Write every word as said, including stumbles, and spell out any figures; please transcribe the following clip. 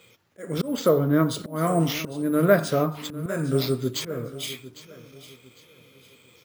It was also announced by Armstrong in a letter to members of the church.